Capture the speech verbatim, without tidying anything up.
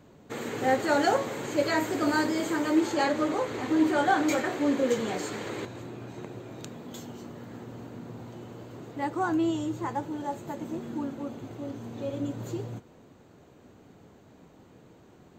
চলো সেটা আজকে তোমাদের সঙ্গে আমি শেয়ার করবো। এখন চলো আমি কটা ফুল তুলে নিয়ে আসি। দেখো আমি এই সাদা ফুল গাছটা থেকে ফুল ফুল পেরে নিচ্ছি।